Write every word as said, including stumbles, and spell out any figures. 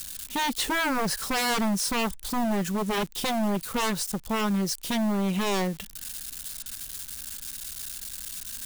He too was clad in soft plumage with a kingly crest upon his kingly head.